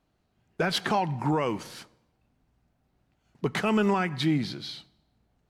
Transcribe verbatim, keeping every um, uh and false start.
That's called growth. Becoming like Jesus.